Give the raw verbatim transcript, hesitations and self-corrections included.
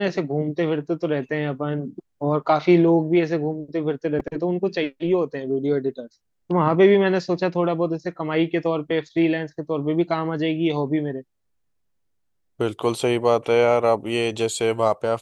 ऐसे घूमते फिरते तो रहते हैं अपन, और काफी लोग भी ऐसे घूमते फिरते रहते हैं, तो उनको चाहिए होते हैं वीडियो एडिटर्स। तो वहां पे भी मैंने सोचा थोड़ा बहुत ऐसे कमाई के तौर पे, फ्रीलांस के तौर पे भी काम आ जाएगी ये हॉबी मेरे। बिल्कुल सही बात है यार। अब ये जैसे वहाँ पे आप